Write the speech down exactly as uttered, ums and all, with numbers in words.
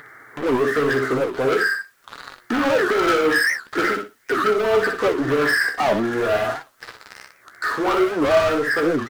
Well, we're saying this to what place? You know what it is? If you, if you want to put this on uh, twenty runs for his